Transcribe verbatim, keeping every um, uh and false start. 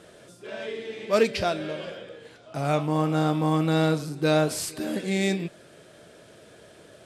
باریکلا. امان امان از دست این